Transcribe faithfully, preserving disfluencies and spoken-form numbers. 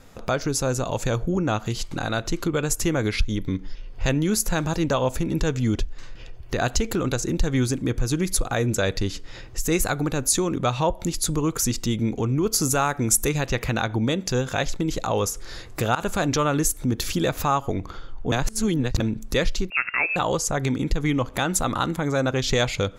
hat beispielsweise auf Yahoo Nachrichten einen Artikel über das Thema geschrieben. Herr Newstime hat ihn daraufhin interviewt. Der Artikel und das Interview sind mir persönlich zu einseitig. Stays Argumentation überhaupt nicht zu berücksichtigen und nur zu sagen, Stay hat ja keine Argumente, reicht mir nicht aus. Gerade für einen Journalisten mit viel Erfahrung. Und zu ihm, der steht eine Aussage im Interview noch ganz am Anfang seiner Recherche.